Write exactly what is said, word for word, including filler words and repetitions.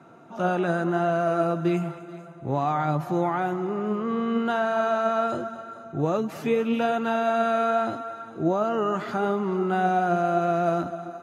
لنا به واعف عنا واغفر لنا وارحمنا